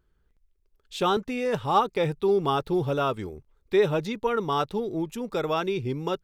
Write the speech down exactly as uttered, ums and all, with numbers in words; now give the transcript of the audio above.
શાંતિએ હા કહેતું માથું હલાવ્યું, તે હજી પણ માથું ઊંચું કરવાની હિંમત